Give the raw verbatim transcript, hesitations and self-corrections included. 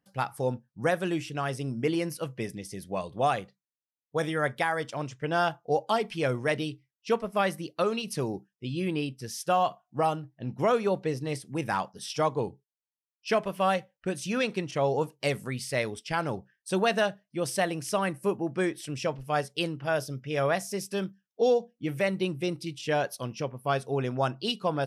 platform revolutionizing millions of businesses worldwide. Whether you're a garage entrepreneur or I P O ready, Shopify is the only tool that you need to start, run, and grow your business without the struggle. Shopify puts you in control of every sales channel. So whether you're selling signed football boots from Shopify's in-person P O S system, or you're vending vintage shirts on Shopify's all-in-one e-commerce